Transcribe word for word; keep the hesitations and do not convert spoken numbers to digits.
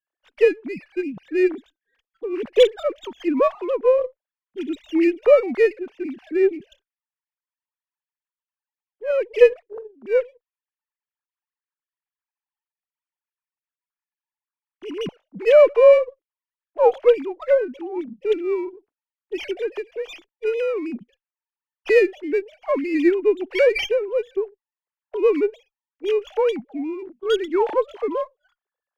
Denk nicht für dich lebst, sondern denk an, was wir machen, aber du wirst vielen sagen, Geld ist für dich lebst. Ja, Geld, Geld. Ja, aber auch wenn du Geld holst, also, ich will das jetzt nicht lernen. Geld mit Familie oder so gleichstellen, weißt du? Oder mit, mit Freunden, weil ich auch was gemacht.